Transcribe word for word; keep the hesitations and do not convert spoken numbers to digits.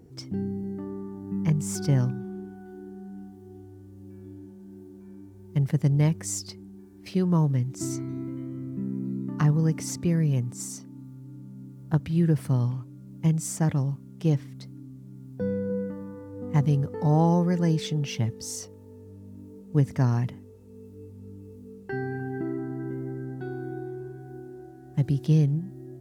and still. And for the next few moments, I will experience a beautiful and subtle gift, having all relationships with God. I begin